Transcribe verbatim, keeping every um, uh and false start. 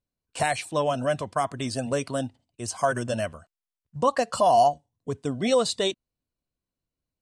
Cash flow on rental properties in Lakeland is harder than ever. Book a call with the Real Estate